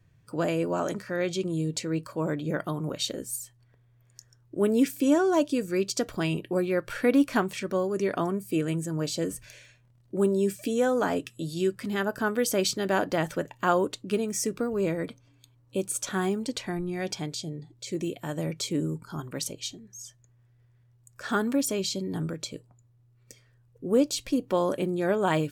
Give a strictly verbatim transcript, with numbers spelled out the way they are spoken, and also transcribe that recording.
way while encouraging you to record your own wishes. When you feel like you've reached a point where you're pretty comfortable with your own feelings and wishes, when you feel like you can have a conversation about death without getting super weird, it's time to turn your attention to the other two conversations. Conversation number two. Which people in your life